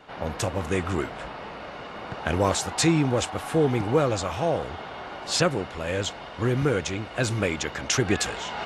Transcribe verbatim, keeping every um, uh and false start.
on top of their group. And whilst the team was performing well as a whole, several players were emerging as major contributors.